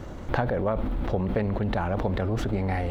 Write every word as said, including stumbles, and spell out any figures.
ถ้าเกิดว่าผมเป็นคุณจ๋าแล้วผมจะรู้สึกยังไง